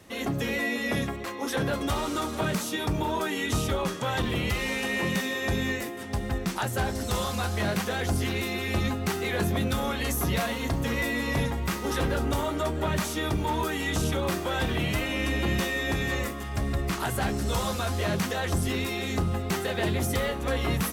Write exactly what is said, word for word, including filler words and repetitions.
И ты уже давно, но почему еще болит? А за окном опять дожди, и разминулись я и ты. Уже давно, но почему еще болит? А за окном опять дожди, завяли все твои